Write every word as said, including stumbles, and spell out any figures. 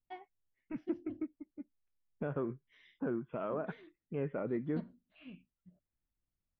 Ừ, ừ sợ á, nghe sợ thiệt chứ.